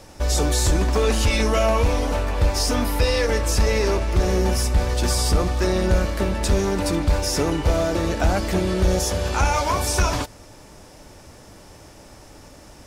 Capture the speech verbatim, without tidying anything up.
Some superhero, some fairy tale bliss, just something I can turn to, somebody I can miss. I want some